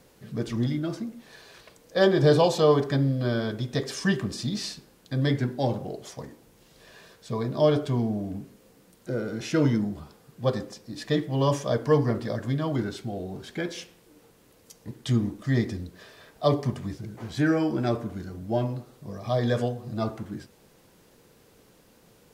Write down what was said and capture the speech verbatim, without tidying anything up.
but really nothing. And it has also, it can uh, detect frequencies and make them audible for you. So in order to uh, show you what it is capable of, I programmed the Arduino with a small sketch to create an output with a zero, an output with a one or a high level, an output with